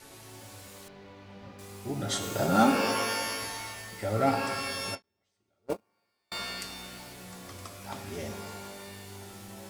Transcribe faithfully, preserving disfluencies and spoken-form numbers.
Una soldada. Y ahora también.